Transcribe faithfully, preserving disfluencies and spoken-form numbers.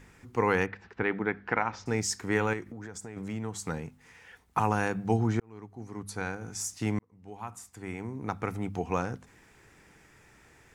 projekt, který bude krásnej, skvělej, úžasnej, výnosnej. Ale bohužel ruku v ruce s tím bohatstvím na první pohled